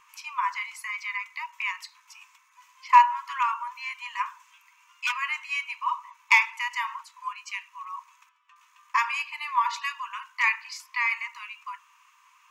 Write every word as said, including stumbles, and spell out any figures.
মাঝারি সাইজের একটা পেঁয়াজ কুচি, স্বাদ মতো লবণ দিয়ে দিলাম। এবারে দিয়ে দিব এক চা চামচ মরিচের গুঁড়ো। আমি এখানে মশলাগুলো টার্কিশ স্টাইলে তৈরি করছি।